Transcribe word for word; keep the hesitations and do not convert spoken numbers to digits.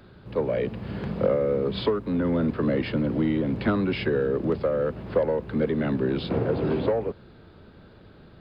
To light uh, certain new information that we intend to share with our fellow committee members as a result of